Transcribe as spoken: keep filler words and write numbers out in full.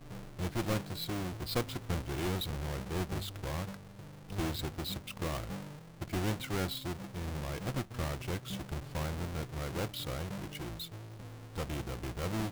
And if you'd like to see the subsequent videos on how I build this clock, please hit the subscribe. If you're interested in my other projects, you can find them at my website, which is w w w